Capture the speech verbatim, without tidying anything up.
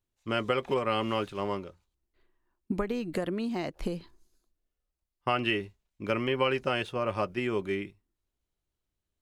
ਮੈਂ ਬਿਲਕੁਲ ਆਰਾਮ ਨਾਲ ਚਲਾਵਾਂਗਾ। ਬੜੀ ਗਰਮੀ ਹੈ ਇੱਥੇ। ਹਾਂਜੀ, ਗਰਮੀ ਵਾਲੀ ਤਾਂ ਇਸ ਵਾਰ ਹੱਦ ਹੀ ਹੋ ਗਈ।